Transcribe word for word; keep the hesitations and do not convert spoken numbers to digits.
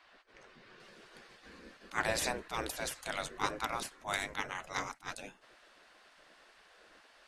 Parece entonces que los vándalos pueden ganar la batalla.